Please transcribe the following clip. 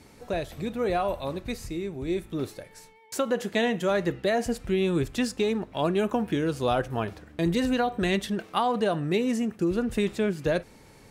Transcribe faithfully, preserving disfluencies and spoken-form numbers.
Clash Guild Royale on the P C with BlueStacks, so that you can enjoy the best experience with this game on your computer's large monitor. And this without mentioning all the amazing tools and features that